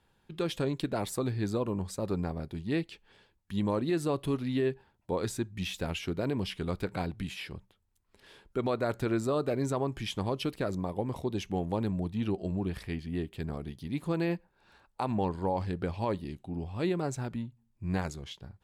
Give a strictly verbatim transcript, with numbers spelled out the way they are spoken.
داشت تا اینکه در سال هزار و نهصد و نود و یک بیماری ذات‌الریه باعث بیشتر شدن مشکلات قلبیش شد. به مادر ترزا در این زمان پیشنهاد شد که از مقام خودش به عنوان مدیر امور خیریه کناره‌گیری کنه، اما راهبه‌های گروه‌های مذهبی نذاشتن